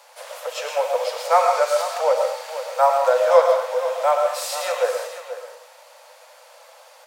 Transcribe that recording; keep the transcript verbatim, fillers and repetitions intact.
Почему? Потому что сам Господь нам дает, нам силы